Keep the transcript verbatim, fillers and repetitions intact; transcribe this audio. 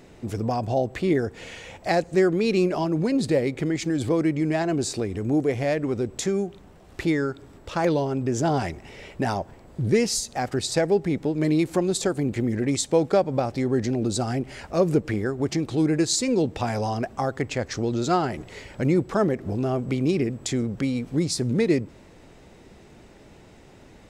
For the Bob Hall Pier. At their meeting on Wednesday, commissioners voted unanimously to move ahead with a two-pier pylon design. Now, this after several people, many from the surfing community, spoke up about the original design of the pier, which included a single pylon architectural design. A new permit will now be needed to be resubmitted